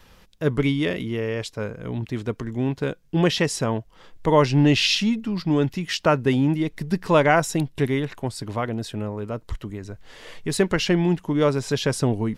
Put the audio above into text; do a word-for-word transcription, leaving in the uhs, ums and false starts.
abria, e é este o motivo da pergunta, uma exceção para os nascidos no antigo Estado da Índia que declarassem querer conservar a nacionalidade portuguesa. Eu sempre achei muito curiosa essa exceção, Rui.